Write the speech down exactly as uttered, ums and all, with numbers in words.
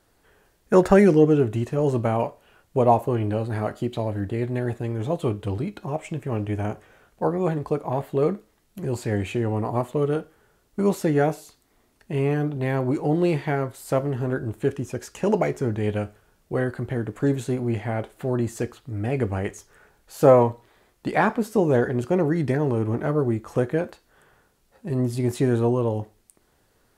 It'll tell you a little bit of details about what offloading does and how it keeps all of your data and everything. There's also a delete option if you want to do that. But we're going to go ahead and click offload. It'll say, are you sure you want to offload it? We will say yes. And now we only have seven hundred fifty-six kilobytes of data, where compared to previously we had forty-six megabytes. So the app is still there and it's going to re-download whenever we click it. And as you can see, there's a little